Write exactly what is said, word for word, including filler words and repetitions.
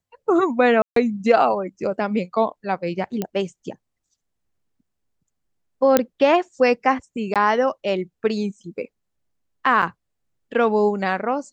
Bueno, voy yo, voy yo también con La Bella y la Bestia. ¿Por qué fue castigado el príncipe? A. Robó una rosa.